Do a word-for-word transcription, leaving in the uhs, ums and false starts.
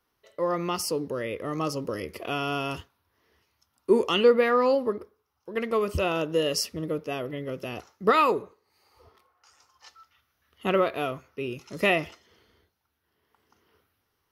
or a muscle break, or a muzzle brake. Uh, ooh, underbarrel. We're we're gonna go with uh this. We're gonna go with that. We're gonna go with that, bro. How do I? Oh, B. Okay.